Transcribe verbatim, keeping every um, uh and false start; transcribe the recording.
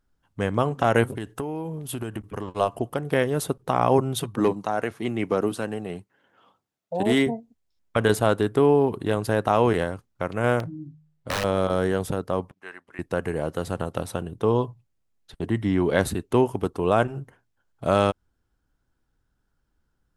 Memang tarif itu sudah diberlakukan kayaknya setahun sebelum tarif ini barusan ini. Jadi Oh, pada saat itu yang saya tahu ya, karena hmm, eh, yang saya tahu dari berita dari atasan-atasan itu, jadi di U S itu kebetulan